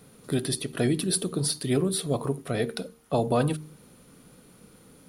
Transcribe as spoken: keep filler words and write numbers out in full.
Открытость и правительство концентрируются вокруг проекта Албании.